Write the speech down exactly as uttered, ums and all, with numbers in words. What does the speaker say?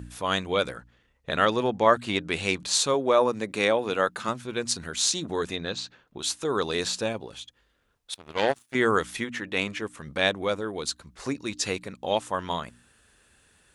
fine weather, and our little barkie had behaved so well in the gale that our confidence in her seaworthiness was thoroughly established, so that all fear of future danger from bad weather was completely taken off our mind.